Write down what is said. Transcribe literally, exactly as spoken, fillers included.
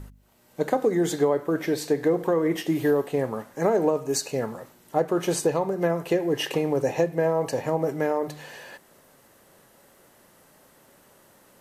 A couple years ago I purchased a GoPro H D Hero camera, and I love this camera. I purchased the helmet mount kit, which came with a head mount, a helmet mount,